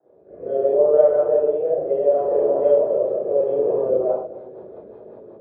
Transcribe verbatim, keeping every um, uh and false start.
El mejor de la Grandes Ligas, que llega a la Serie Mundial contra los Astros de Houston, donde va